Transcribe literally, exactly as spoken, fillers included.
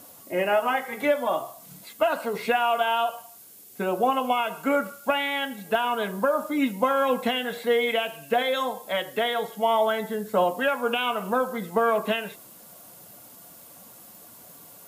And I'd like to give a special shout out to one of my good friends down in Murfreesboro, Tennessee. That's Dale at Dale Small Engine. So if you're ever down in Murfreesboro, Tennessee,